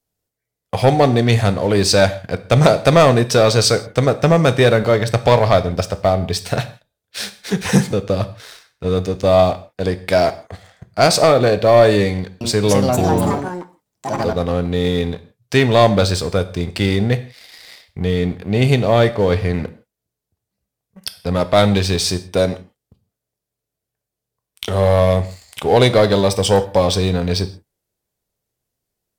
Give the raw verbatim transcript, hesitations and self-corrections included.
homman nimihän oli se, että tämä, tämä on itse asiassa, tämä, tämän mä tiedän kaikesta parhaiten tästä bändistä. tota, tota, tota, elikkä As I Lay Dying silloin, silloin kun tota noin, niin, Team Lambesis otettiin kiinni, niin niihin aikoihin tämä bändi siis sitten, uh, kun oli kaikenlaista soppaa siinä, niin sitten